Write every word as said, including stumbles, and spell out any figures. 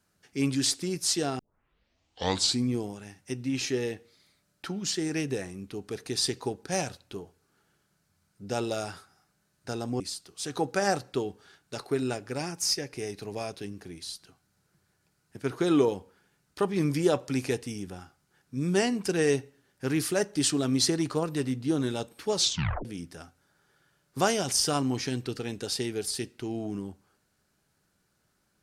in giustizia al Signore e dice: tu sei redento perché sei coperto dalla, dall'amore di Cristo, sei coperto da quella grazia che hai trovato in Cristo. E per quello, proprio in via applicativa, mentre rifletti sulla misericordia di Dio nella tua vita, vai al Salmo centotrentasei, versetto uno,